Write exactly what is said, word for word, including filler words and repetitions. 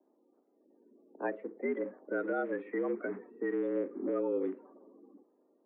А четыре. Продажа, съемка сиреноголовый.